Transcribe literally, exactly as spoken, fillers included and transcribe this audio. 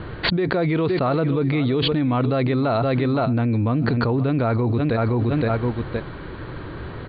ಬೇಕಾಗಿರೋ ಸಾಲದ ಬಗ್ಗೆ ಯೋಚನೆ ಮಾಡಿದಾಗೆಲ್ಲ ಅದಾಗೆಲ್ಲ ನಂಗೆ ಮಂಕ್ ಕೌದಂಗೆ ಆಗೋಗುತ್ತೆ ಆಗೋಗುತ್ತೆ ಆಗೋಗುತ್ತೆ